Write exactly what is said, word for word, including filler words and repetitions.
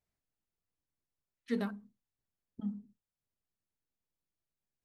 是的，嗯。